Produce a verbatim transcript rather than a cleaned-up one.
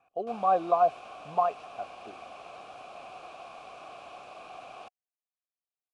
all my life might have been.